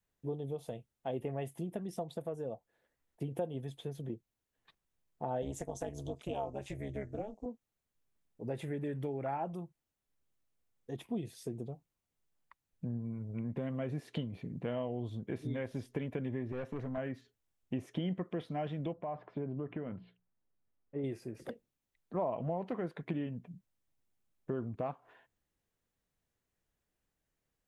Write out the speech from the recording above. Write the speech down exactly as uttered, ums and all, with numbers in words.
Chegou no nível cem. Aí tem mais trinta missões pra você fazer lá. trinta níveis pra você subir. Aí você consegue desbloquear o Darth Vader branco, o Darth Vader dourado. É tipo isso, você entendeu? Hum, então é mais skins. Então os, esses, Isso. nesses trinta níveis extras é mais skin pro personagem do passo que você já desbloqueou antes. Isso, isso. Ó, uma outra coisa que eu queria ent- perguntar.